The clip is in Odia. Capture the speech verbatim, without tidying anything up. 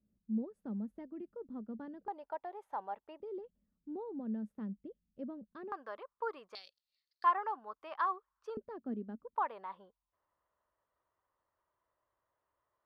ମୋ ସମସ୍ୟାଗୁଡ଼ିକୁ ଭଗବାନଙ୍କ ନିକଟରେ ସମର୍ପି ଦେଲେ ମୋ ମନ ଶାନ୍ତି ଏବଂ ଆନନ୍ଦରେ ପୂରିଯାଏ, କାରଣ ମୋତେ ଆଉ ଚିନ୍ତା କରିବାକୁ ପଡ଼େ ନାହିଁ।